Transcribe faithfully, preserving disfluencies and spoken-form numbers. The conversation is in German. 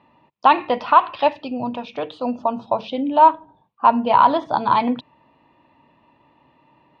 Dank der tatkräftigen Unterstützung von Frau Schindler haben wir alles an einem